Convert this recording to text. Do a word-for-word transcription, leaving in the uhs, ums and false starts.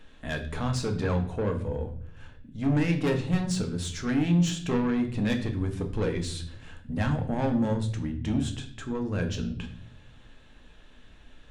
At Casa del Corvo, you may get hints of a strange story connected with the place, now almost reduced to a legend.